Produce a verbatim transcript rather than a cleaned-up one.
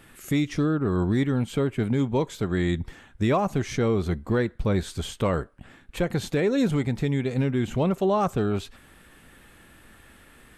featured or a reader in search of new books to read, The Author Show is a great place to start. Check us daily as we continue to introduce wonderful authors